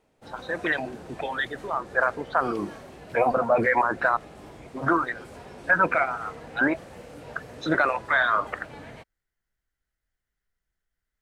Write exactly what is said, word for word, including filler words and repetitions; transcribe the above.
Saya punya buku komik itu hampir ratusan loh, dengan berbagai macam judul ya. Saya suka ini, suka novel.